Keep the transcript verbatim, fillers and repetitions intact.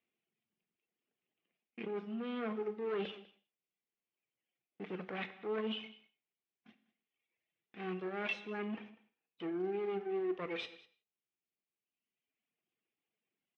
Ritme hulu-boy. We do the back boy. And the last one, the really, really butters.